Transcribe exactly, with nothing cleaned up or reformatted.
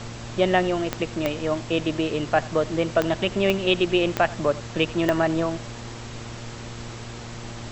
yan lang yung i-click nyo, yung A D B in Passbot. Then pag na-click nyo yung A D B in Passbot, click nyo naman yung